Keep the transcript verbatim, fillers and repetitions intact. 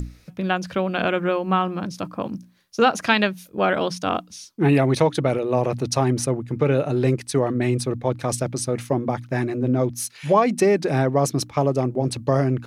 in Landskrona, Örebro, Malmö and Stockholm. So that's kind of where it all starts. And yeah, we talked about it a lot at the time, so we can put a, a link to our main sort of podcast episode from back then in the notes. Why did uh, Rasmus Paludan want to burn